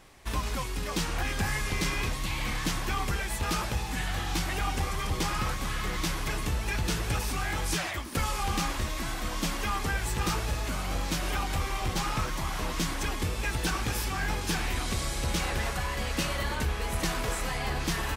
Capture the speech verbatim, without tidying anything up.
Go, go. Hey ladies, y'all really stop, and y'all wanna go wild. This, this, this slam shaker fella, y'all really stop, y'all wanna go wild. Just, it's time to slam jam. Everybody get up, it's time to slam now.